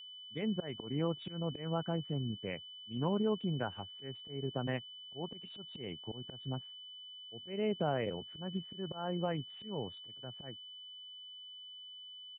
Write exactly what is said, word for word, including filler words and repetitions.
現在ご利用中の電話回線にて未納料金が発生しているため、法的処置へ移行いたします。オペレーターへおつなぎする場合はいちを押してください。